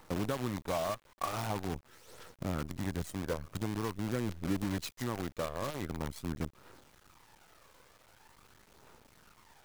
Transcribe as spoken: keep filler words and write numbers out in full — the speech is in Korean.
오다 보니까 아 하고 아, 느끼게 됐습니다. 그 정도로 굉장히 외국에 집중하고 있다 이런 말씀을 좀